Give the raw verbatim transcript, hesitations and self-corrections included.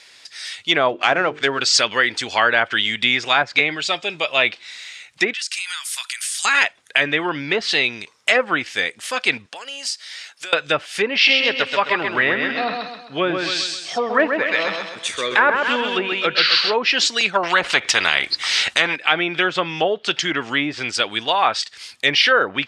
You know, I don't know if they were just celebrating too hard after U D's last game or something, but like, they just came out fucking flat, and they were missing everything. Fucking bunnies, the the finishing at the, the fucking, fucking rim, rim was, was horrific. Atrocious. Absolutely atrociously horrific tonight. And, I mean, there's a multitude of reasons that we lost. And sure, we